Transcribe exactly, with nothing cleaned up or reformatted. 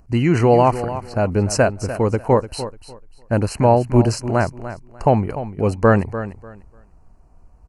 The usual offerings had been set before the corpse, and a small Buddhist lamp, Tomyo, was burning.